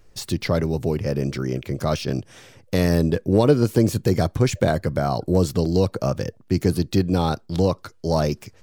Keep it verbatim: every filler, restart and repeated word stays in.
to try to avoid head injury and concussion. And one of the things that they got pushback about was the look of it, because it did not look like